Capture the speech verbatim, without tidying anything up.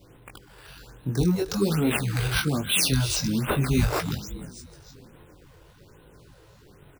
Да мне тоже очень хорошо общаться, интересно.